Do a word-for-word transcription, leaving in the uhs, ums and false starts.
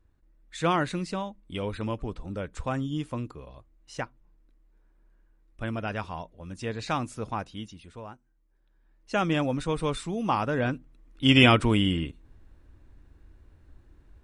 十二生肖有什么不同的穿衣风格？下。朋友们大家好，我们接着上次话题继续说完。下面我们说说属马的人一定要注意